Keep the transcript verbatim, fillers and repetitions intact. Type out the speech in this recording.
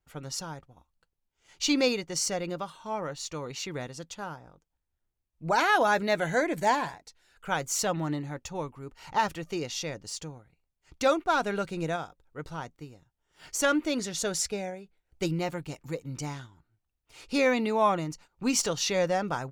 from the sidewalk. She made it the setting of a horror story she read as a child. "Wow, I've never heard of that," cried someone in her tour group after Thea shared the story. "Don't bother looking it up," replied Thea. "Some things are so scary, they never get written down. Here in New Orleans, we still share them by